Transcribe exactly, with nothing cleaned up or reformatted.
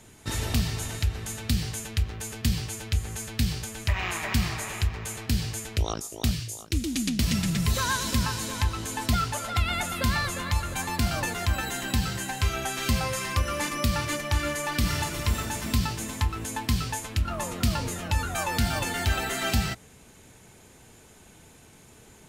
One, one, one.